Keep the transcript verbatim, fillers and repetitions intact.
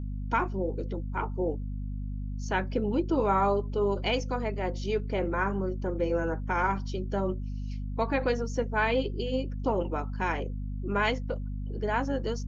pavor, eu tenho pavor. Sabe que é muito alto, é escorregadio, porque é mármore também lá na parte, então qualquer coisa você vai e tomba, cai. Mas, graças a Deus,